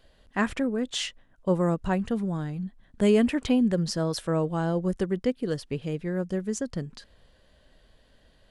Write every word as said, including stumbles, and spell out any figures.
After which, over a pint of wine, they entertained themselves for a while with the ridiculous behaviour of their visitant.